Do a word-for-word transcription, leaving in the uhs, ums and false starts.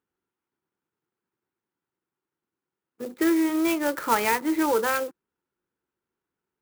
就是那个烤鸭，就是我当时